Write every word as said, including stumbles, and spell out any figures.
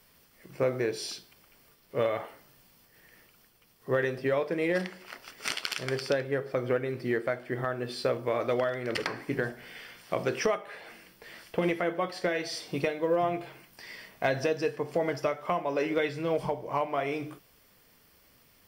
Plug this uh, right into your alternator, and this side here plugs right into your factory harness of uh, the wiring of the computer of the truck. twenty-five bucks, guys. You can't go wrong. At Z Z performance dot com, I'll let you guys know how, how my ink